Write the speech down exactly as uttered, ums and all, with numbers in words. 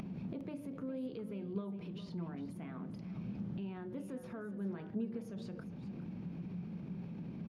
It basically is a low-pitched snoring sound, and this is heard when like mucus or secretion